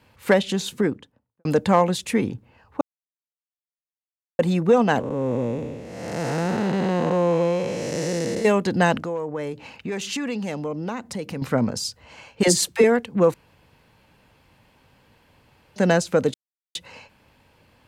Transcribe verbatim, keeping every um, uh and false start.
freshest fruit from the tallest tree. But he will not. Still did not go away. Your shooting him will not take him from us. His spirit will strengthen us for the church.